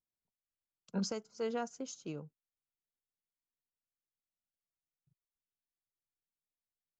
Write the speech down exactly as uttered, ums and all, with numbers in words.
Não sei se você já assistiu.